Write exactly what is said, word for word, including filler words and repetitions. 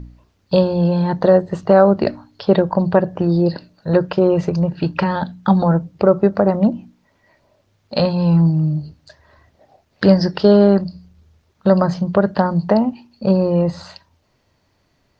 Eh, a través de este audio quiero compartir lo que significa amor propio para mí. Eh, pienso que lo más importante es